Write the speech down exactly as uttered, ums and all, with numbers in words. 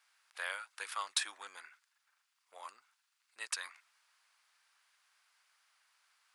There, they found two women. One knitting.